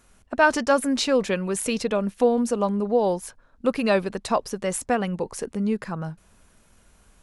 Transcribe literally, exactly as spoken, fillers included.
About a dozen children were seated on forms along the walls, looking over the tops of their spelling books at the newcomer.